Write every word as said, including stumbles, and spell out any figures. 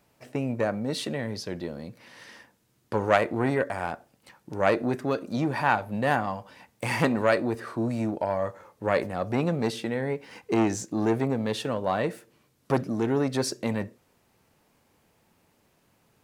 thing that missionaries are doing, but right where you're at, right with what you have now, and right with who you are right now. Being a missionary is living a missional life, but literally just in a